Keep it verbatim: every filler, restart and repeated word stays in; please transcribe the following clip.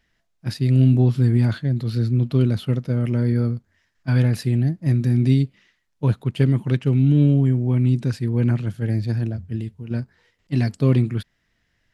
así en un bus de viaje, entonces no tuve la suerte de haberla ido a ver al cine. Entendí o escuché, mejor dicho, muy bonitas y buenas referencias de la película. El actor incluso.